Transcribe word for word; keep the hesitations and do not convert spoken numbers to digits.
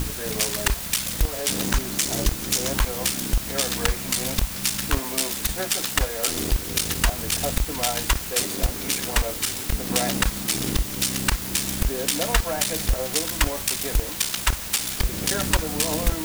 Very low light. Go ahead and use uh, the Endo air abrasion unit to remove the surface layer on the customized space on each one of the brackets. The metal brackets are a little bit more forgiving. Be careful that we're only